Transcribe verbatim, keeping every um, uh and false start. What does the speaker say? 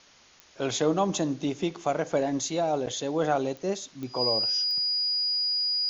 El seu nom científic fa referència a les seves aletes bicolors.